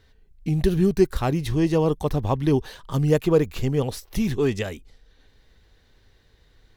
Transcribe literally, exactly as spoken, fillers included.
ইন্টারভিউতে খারিজ হয়ে যাওয়ার কথা ভাবলেও আমি একেবারে ঘেমে অস্থির হয়ে যাই।